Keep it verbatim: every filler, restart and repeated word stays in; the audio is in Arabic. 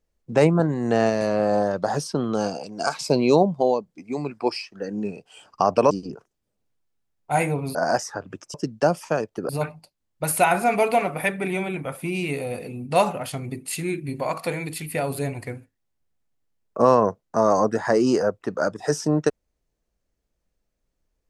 دايما آه، بحس ان ان احسن يوم هو يوم البوش، لان عضلاتي ايوه اسهل بكتير، الدفع بتبقى. بالظبط. بس عادة برضو انا بحب اليوم اللي بيبقى فيه آه، الظهر، عشان بتشيل، بيبقى اكتر يوم بتشيل فيه اوزان وكده. اه اه آه، دي حقيقة، بتبقى بتحس ان انت